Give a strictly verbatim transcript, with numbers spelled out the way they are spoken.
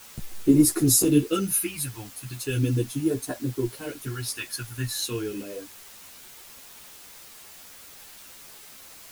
It is considered unfeasible to determine the geotechnical characteristics of this soil layer.